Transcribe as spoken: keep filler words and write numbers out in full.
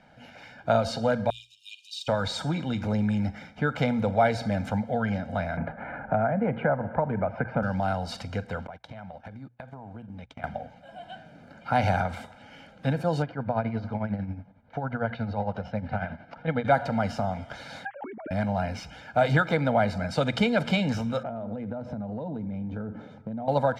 Uh, so led by the star sweetly gleaming, here came the wise men from Orient land. Uh, and they had traveled probably about six hundred miles to get there by camel. Have you ever ridden a camel? I have. And it feels like your body is going in four directions all at the same time. Anyway, back to my song. Analyze. Uh, here came the wise men. So the King of Kings uh, lay thus in a lowly manger, and all of our